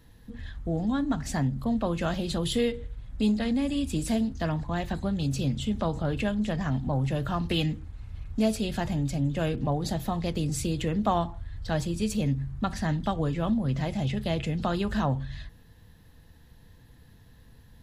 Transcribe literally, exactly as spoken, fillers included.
胡安默臣公布咗起訴書。面對呢啲指稱，特朗普喺法官面前宣布佢將進行無罪抗辯。呢一次法庭程序冇實況嘅電視轉播。在此之前，默臣駁回咗媒體提出嘅轉播要求。